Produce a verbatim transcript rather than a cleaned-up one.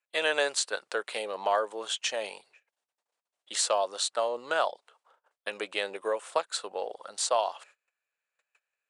In an instant there came a marvelous change. He saw the stone melt and begin to grow flexible and soft.